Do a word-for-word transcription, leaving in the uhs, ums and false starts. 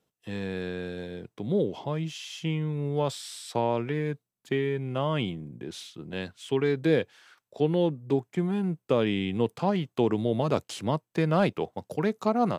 えっと、もう配信はされてないんですね。それで、このドキュメンタリーのタイトルもまだ決まってないと。ま、これからな